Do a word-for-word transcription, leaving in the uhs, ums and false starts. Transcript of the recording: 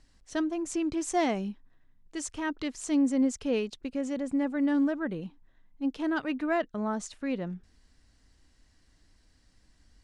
Something seemed to say, "This captive sings in his cage because it has never known liberty, and cannot regret a lost freedom."